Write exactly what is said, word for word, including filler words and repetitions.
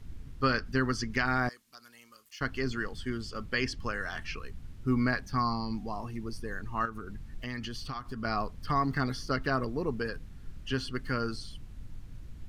but there was a guy by the name of Chuck Israels, who's a bass player actually, who met Tom while he was there in Harvard, and just talked about Tom kind of stuck out a little bit just because